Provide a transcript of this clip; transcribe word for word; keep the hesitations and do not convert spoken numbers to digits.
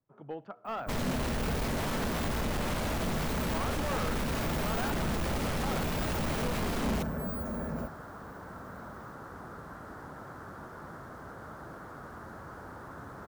applicable to us. Our word is not applicable to us.